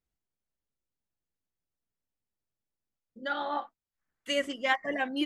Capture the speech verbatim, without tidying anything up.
No, te sigue dando la